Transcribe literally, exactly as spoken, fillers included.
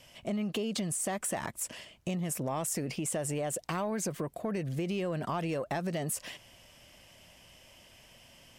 and engage in sex acts. In his lawsuit, he says he has hours of recorded video and audio evidence